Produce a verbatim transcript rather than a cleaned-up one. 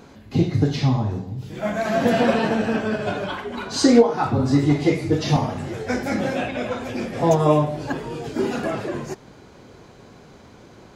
Kick the child. See what happens if you kick the child. Oh.